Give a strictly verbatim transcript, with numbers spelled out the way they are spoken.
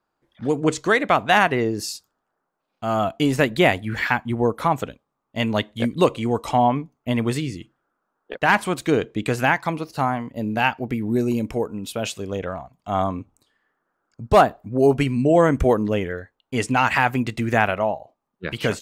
what, what's great about that is, uh, is that yeah, you have you were confident and like you yep. look, you were calm and it was easy. Yep. That's what's good because that comes with time and that will be really important, especially later on. Um, but what will be more important later is not having to do that at all. Yeah, because